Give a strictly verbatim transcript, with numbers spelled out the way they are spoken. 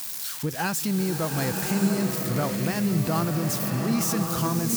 with asking me about my opinion about Landon Donovan's recent comments